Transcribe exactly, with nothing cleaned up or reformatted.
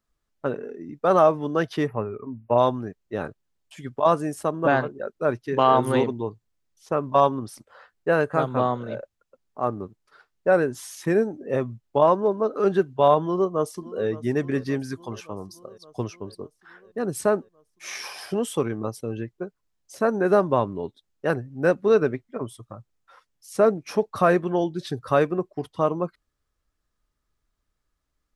Hani ben abi bundan keyif alıyorum. Bağımlıyım yani. Çünkü bazı insanlar var Ben ya der ki e, bağımlıyım. zorunda ol. Sen bağımlı mısın? Yani Ben kankam bağımlıyım. anladım. Yani senin e, bağımlı olman önce bağımlılığı nasıl e, yenebileceğimizi konuşmamız lazım. Konuşmamız lazım. Yani sen şunu sorayım ben sana öncelikle. Sen neden bağımlı oldun? Yani ne, bu ne demek biliyor musun kanka? Sen çok kaybın olduğu için kaybını kurtarmak